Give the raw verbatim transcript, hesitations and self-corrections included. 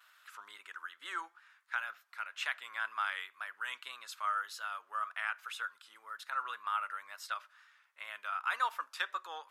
for me to get a review, kind of kind of checking on my, my ranking as far as uh, where I'm at for certain keywords, kind of really monitoring that stuff. And uh, I know from typical